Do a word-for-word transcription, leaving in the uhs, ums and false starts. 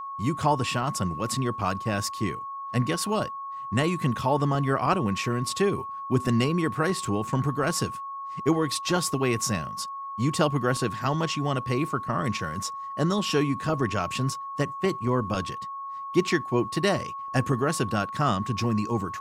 You call the shots on what's in your podcast queue. And guess what? Now you can call them on your auto insurance too with the Name Your Price tool from Progressive. It works just the way it sounds. You tell Progressive how much you want to pay for car insurance, and they'll show you coverage options that fit your budget. Get your quote today at progressive dot com to join the over